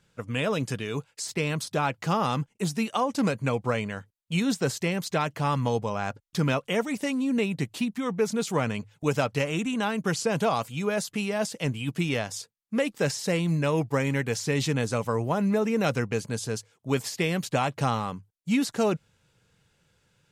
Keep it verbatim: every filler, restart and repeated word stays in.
of mailing to do, Stamps dot com is the ultimate no-brainer. Use the Stamps dot com mobile app to mail everything you need to keep your business running with up to eighty-nine percent off U S P S and U P S. Make the same no-brainer decision as over one million other businesses with Stamps dot com. Use code